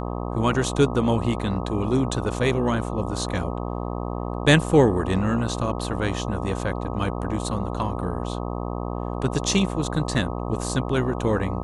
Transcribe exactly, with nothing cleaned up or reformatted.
who understood the Mohican to allude to the fatal rifle of the scout, bent forward in earnest observation of the effect it might produce on the conquerors. But the chief was content with simply retorting,